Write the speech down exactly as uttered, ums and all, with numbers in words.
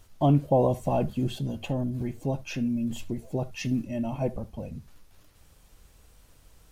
Unqualified use of the term reflection means reflection in a hyperplane.